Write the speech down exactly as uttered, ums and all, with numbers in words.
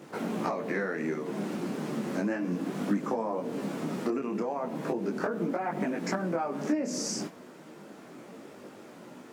How dare you? And then recall the little dog pulled the curtain back and it turned out this.